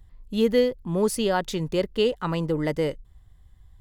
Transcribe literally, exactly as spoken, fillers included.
இது மூசி ஆற்றின் தெற்கே அமைந்துள்ளது.